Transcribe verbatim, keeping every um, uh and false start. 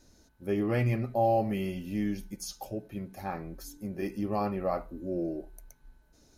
The Iranian army used its Scorpion tanks in the Iran-Iraq War.